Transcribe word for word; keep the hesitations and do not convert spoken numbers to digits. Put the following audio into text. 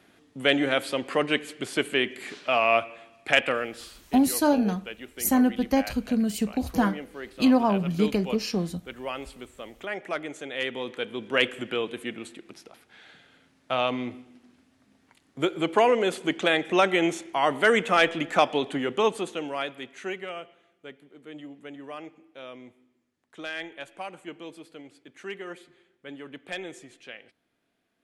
En somme, ça ne peut être que Monsieur Courtin. Il aura oublié quelque chose. The, the problem is the Clang plugins are very tightly coupled to your build system, right? They trigger, like when you, when you run um, Clang as part of your build systems, it triggers when your dependencies change.